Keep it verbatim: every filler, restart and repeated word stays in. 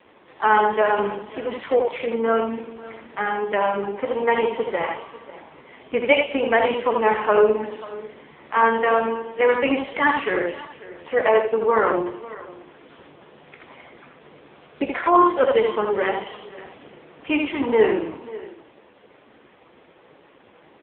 and um, he was torturing them and um, putting many to death, evicting many from their homes, and um, they were being scattered throughout the world. Because of this unrest, Peter knew